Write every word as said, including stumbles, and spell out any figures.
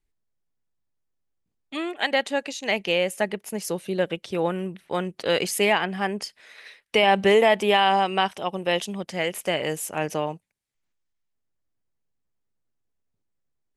Hm, an der türkischen Ägäis, da gibt's nicht so viele Regionen und äh, ich sehe anhand der Bilder, die er macht, auch in welchen Hotels der ist. Also